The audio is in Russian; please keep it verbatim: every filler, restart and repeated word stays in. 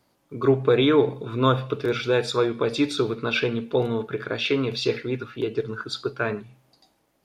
Группа Рио вновь подтверждает свою позицию в отношении полного прекращения всех видов ядерных испытаний.